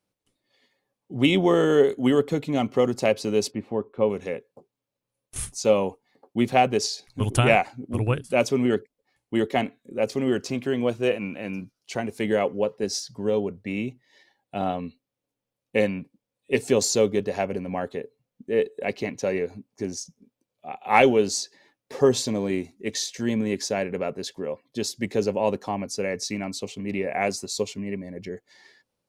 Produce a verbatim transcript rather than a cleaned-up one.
We were we were cooking on prototypes of this before COVID hit. So we've had this little time, yeah, little ways. That's when we were we were kind of that's when we were tinkering with it and and trying to figure out what this grill would be. Um, and it feels so good to have it in the market. It, I can't tell you, because I was personally extremely excited about this grill just because of all the comments that I had seen on social media as the social media manager.